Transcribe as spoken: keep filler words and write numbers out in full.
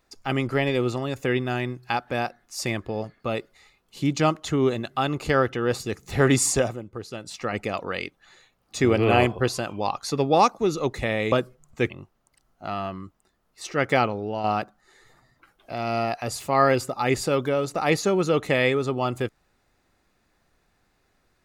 I mean, granted, it was only a thirty-nine at-bat sample, but he jumped to an uncharacteristic thirty-seven percent strikeout rate to a Ugh. nine percent walk. So the walk was okay, but the um, he struck out a lot. Uh, as far as the I S O goes, the I S O was okay. It was a one fifty.